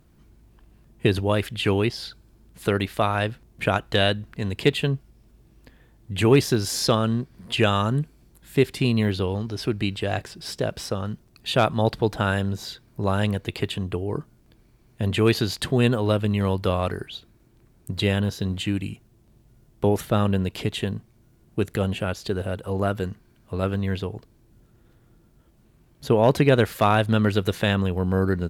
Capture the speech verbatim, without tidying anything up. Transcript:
His wife, Joyce, thirty-five, shot dead in the kitchen. Joyce's son, John, fifteen years old, this would be Jack's stepson, shot multiple times lying at the kitchen door. And Joyce's twin eleven-year-old daughters, Janice and Judy, both found in the kitchen with gunshots to the head, eleven, eleven years old. So altogether, five members of the family were murdered